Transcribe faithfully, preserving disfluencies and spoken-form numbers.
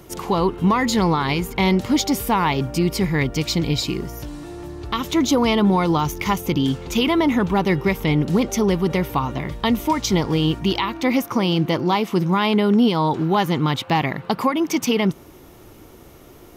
quote, marginalized and pushed aside due to her addiction issues. After Joanna Moore lost custody, Tatum and her brother Griffin went to live with their father. Unfortunately, the actor has claimed that life with Ryan O'Neal wasn't much better. According to Tatum,